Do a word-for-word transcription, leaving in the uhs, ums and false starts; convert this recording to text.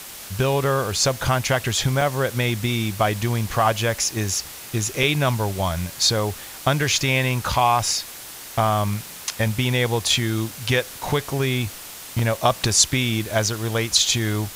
builder or subcontractors, whomever it may be, by doing projects is is a number one. So understanding costs um, and being able to get quickly, you know, up to speed as it relates to